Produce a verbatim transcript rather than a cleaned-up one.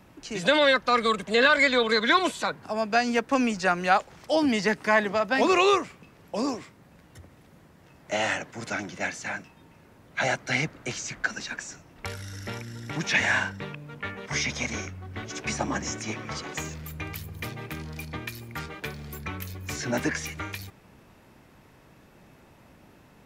ki. Biz ne manyaklar gördük, neler geliyor buraya biliyor musun sen? Ama ben yapamayacağım ya. Olmayacak galiba. Ben... Olur, olur. Olur. Eğer buradan gidersen hayatta hep eksik kalacaksın. Bu çaya, bu şekeri hiçbir zaman isteyemeyeceksin. Sınadık seni.